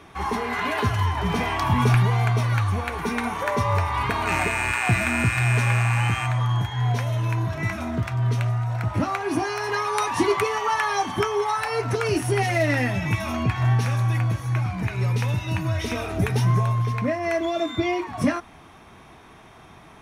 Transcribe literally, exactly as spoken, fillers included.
Man, what a big time.